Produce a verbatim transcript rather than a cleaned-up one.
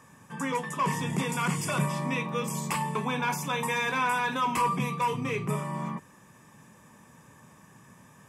Real close and then I touch niggas. And when I slang that iron, I'm a big old nigga.